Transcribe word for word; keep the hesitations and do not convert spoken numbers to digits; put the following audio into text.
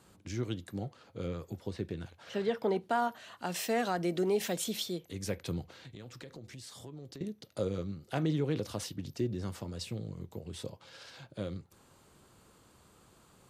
juridiquement euh, au procès pénal. Ça veut dire qu'on n'est pas affaire à des données falsifiées. Exactement. Et en tout cas qu'on puisse remonter, euh, améliorer la traçabilité des informations euh, qu'on ressort. Euh,